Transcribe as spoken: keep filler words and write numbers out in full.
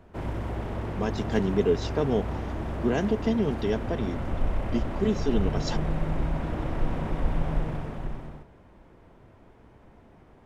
間近に見る。しかもグランドキャニオンってやっぱりびっくりするのがさ